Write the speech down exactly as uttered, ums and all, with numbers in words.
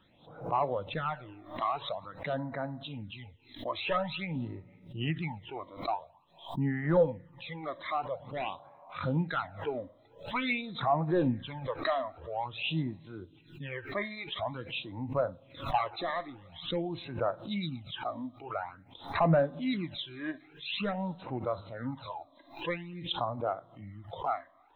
把我家里打扫得干干净净，我相信你一定做得到。女佣听了他的话很感动，非常认真的干活细致，也非常的勤奋，把家里收拾得一尘不染。他们一直相处得很好，非常的愉快。